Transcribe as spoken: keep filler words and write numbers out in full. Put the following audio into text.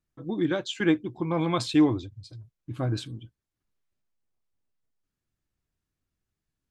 Bu ilaç sürekli kullanılmaz şey olacak mesela ifadesi olacak.